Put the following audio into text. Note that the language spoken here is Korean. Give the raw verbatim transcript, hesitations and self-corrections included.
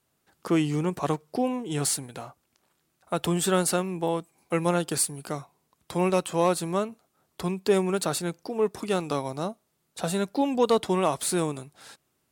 그 이유는 바로 꿈이었습니다. 아, 돈 싫어하는 사람은 뭐 얼마나 있겠습니까? 돈을 다 좋아하지만 돈 때문에 자신의 꿈을 포기한다거나 자신의 꿈보다 돈을 앞세우는